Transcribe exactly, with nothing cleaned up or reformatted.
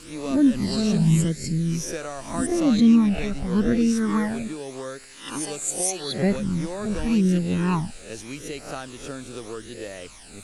you up and worship you. You set our hearts on you, and your Holy Spirit will do a work. We look forward to what you're going to do as we take time to turn to the Word today.